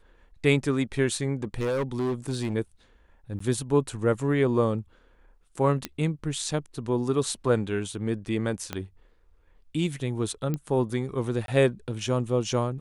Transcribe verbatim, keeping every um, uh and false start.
daintily piercing the pale blue of the zenith, and visible to reverie alone, formed imperceptible little splendors amid the immensity. Evening was unfolding over the head of Jean Valjean